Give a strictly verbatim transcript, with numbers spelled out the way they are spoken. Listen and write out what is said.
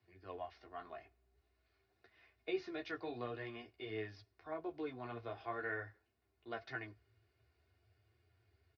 You go off the runway. Asymmetrical loading is probably one of the harder left turning